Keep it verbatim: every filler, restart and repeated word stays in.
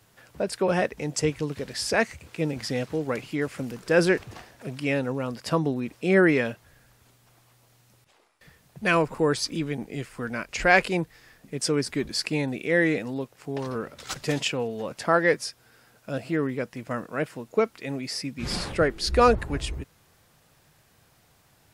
Let's go ahead and take a look at a second example right here from the desert, again around the tumbleweed area. Now, of course, even if we're not tracking, it's always good to scan the area and look for potential uh, targets. Uh, here we got the varmint rifle equipped, and we see the striped skunk, which